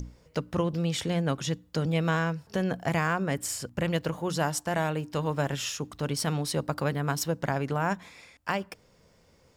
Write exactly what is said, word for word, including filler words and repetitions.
to prúd myšlienok, že to nemá ten rámec, pre mňa trochu zastaralý toho veršu, ktorý sa musí opakovať a má svoje pravidlá. Aj